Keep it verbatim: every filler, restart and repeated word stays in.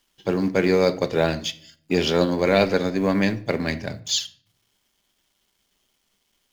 per un període de quatre anys i es renovarà alternativament per meitats.